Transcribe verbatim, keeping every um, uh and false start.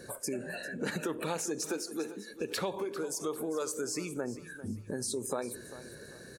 to the passage, that's the topic that's before us this evening. And so thank